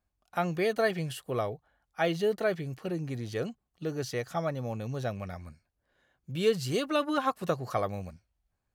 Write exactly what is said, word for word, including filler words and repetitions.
आं बे ड्राइभिं स्कुलाव आइजो ड्राइभिं फोरोंगिरिजों लोगोसे खामानि मावनो मोजां मोनामोन। बियो जेब्लाबो हाखु-दाखु खालामोमोन।